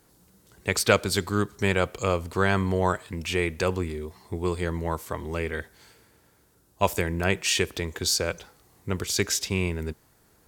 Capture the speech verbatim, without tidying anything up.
Next up is a group made up of Graham Moore and J W, who we'll hear more from later, off their Night Shifting cassette, number sixteen in the